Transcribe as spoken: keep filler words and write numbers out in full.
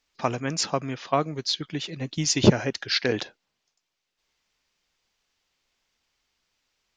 Parlaments haben mir Fragen bezüglich Energiesicherheit gestellt.